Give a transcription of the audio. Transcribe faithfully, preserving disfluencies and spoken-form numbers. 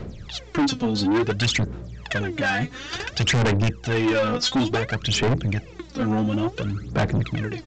principals and you're the district kind of guy to try to get the uh, schools back up to shape and get enrollment up and back in the community.